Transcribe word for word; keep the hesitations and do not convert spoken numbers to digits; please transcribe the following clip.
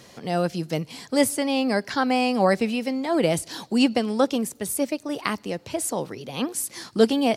I don't know if you've been listening or coming, or if you've even noticed, we've been looking specifically at the epistle readings, looking at